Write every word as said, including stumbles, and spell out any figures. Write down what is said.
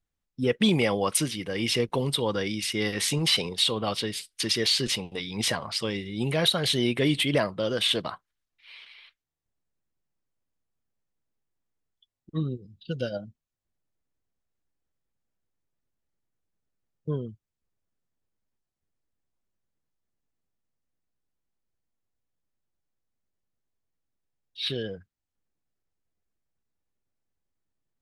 也避免我自己的一些工作的一些心情受到这这些事情的影响，所以应该算是一个一举两得的事吧。嗯，是的。嗯是。